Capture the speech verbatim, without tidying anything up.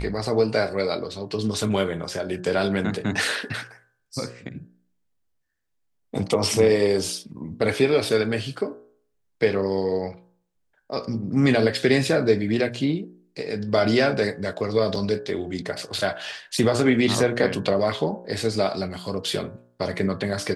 que vas a vuelta de rueda, los autos no se mueven, o sea, literalmente. Ok. Mm, Entonces, prefiero la Ciudad de México, pero ah, mira, la experiencia de vivir aquí eh, varía de, de acuerdo a dónde te ubicas. O sea, si vas a vivir ah, ok. cerca de tu trabajo, esa es la, la mejor opción para que no tengas que